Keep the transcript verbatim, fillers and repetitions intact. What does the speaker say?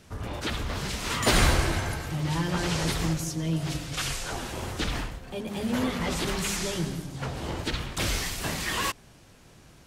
An ally has been slain. An enemy has been slain.